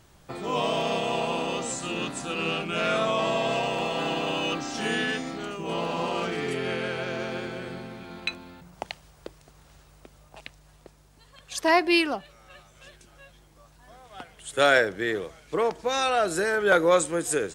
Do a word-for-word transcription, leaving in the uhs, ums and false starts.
Šta je bilo? Šta je bilo? Propala zemlja, gospođice.